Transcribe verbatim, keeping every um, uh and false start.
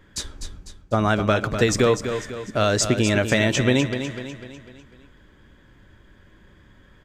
On live about a couple days ago, uh, speaking in a financial meeting.